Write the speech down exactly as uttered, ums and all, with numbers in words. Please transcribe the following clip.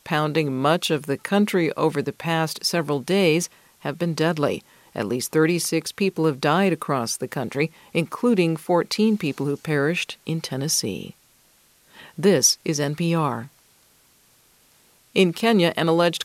pounding much of the country over the past several days have been deadly. At least thirty-six people have died across the country, including fourteen people who perished in Tennessee. This is N P R. In Kenya, an alleged